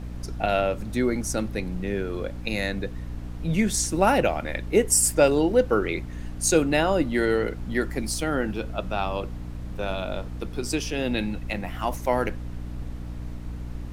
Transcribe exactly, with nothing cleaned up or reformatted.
of doing something new and you slide on it. It's slippery. So now you're you're concerned about the the position and and how far to